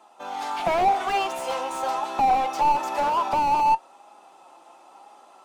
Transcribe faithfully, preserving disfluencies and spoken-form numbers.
Every season, hard times go by.